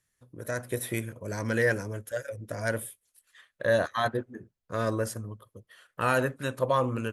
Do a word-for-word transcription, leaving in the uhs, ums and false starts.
بتاعت كتفي والعملية اللي عملتها انت عارف. آه، قعدتني، اه الله يسلمك يا أخويا. قعدتني طبعا من